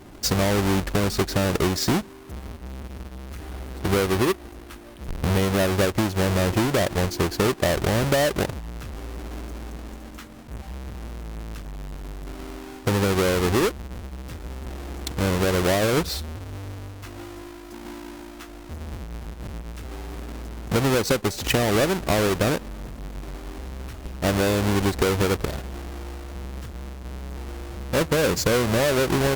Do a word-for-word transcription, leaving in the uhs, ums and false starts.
Synology twenty-six hundred A C. So go over here. The main router's I P is one ninety-two dot one sixty-eight dot one dot one. Then we're going to go over here. And we've got a wireless. Then we're going to set this to channel eleven. Already done it. And then we just go hit apply. Okay, so now what we want